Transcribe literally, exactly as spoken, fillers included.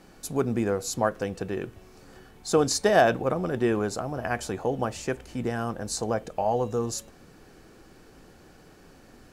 This wouldn't be the smart thing to do. So instead, what I'm going to do is I'm going to actually hold my shift key down and select all of those